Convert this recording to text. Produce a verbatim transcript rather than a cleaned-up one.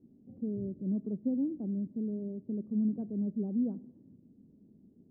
que, que no proceden, también se, le, se les comunica que no es la vía.